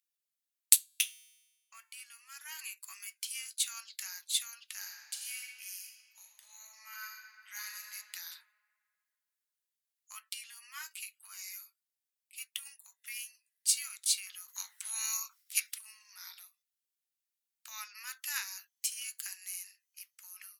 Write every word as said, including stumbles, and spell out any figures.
Odilo ma rangi kome tye col tar col tar tye i obwo ma rangine tar. Odilo ma kigweyo ki tung kupiny ci ocelo obwo ki tung malo. Pol matar tye ka nen i polo.